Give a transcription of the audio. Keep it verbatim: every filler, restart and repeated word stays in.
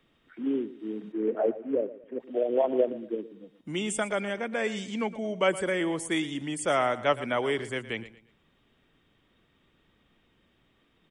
misangano yakadai inokubatsiraiwo sei misa governor wereserve bank?